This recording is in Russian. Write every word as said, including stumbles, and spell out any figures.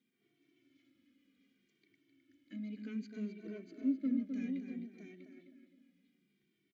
Американская группа Металлика.